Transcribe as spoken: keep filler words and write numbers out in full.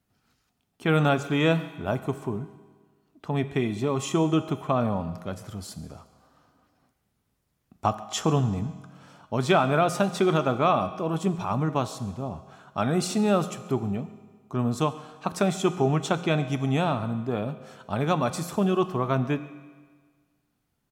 키라 나이틀리의 Like a Fool, 토미 페이지의 A Shoulder to Cry On까지 들었습니다. 박철훈님, 어제 아내랑 산책을 하다가 떨어진 밤을 봤습니다. 아내는 신이 나서 춥더군요. 그러면서 학창시절 보물찾기 하는 기분이야 하는데 아내가 마치 소녀로 돌아간 듯